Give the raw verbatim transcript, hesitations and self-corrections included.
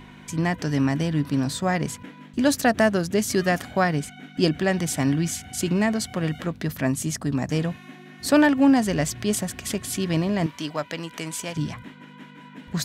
asesinato de Madero y Pino Suárez, y los tratados de Ciudad Juárez y el Plan de San Luis, signados por el propio Francisco y Madero, son algunas de las piezas que se exhiben en la antigua penitenciaría.